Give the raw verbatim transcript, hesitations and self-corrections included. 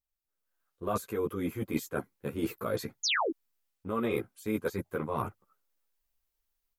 Laskeutui hytistä ja hihkaisi. No niin, siitä sitten vaan.